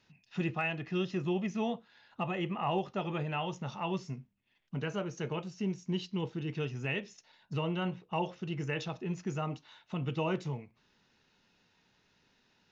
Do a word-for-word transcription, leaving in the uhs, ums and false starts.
für die feiernde Kirche sowieso, aber eben auch darüber hinaus nach außen. Und deshalb ist der Gottesdienst nicht nur für die Kirche selbst, sondern auch für die Gesellschaft insgesamt von Bedeutung.